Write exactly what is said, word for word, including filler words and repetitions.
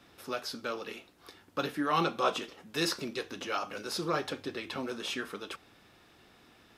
flexibility. But if you're on a budget, this can get the job done. This is what I took to Daytona this year for the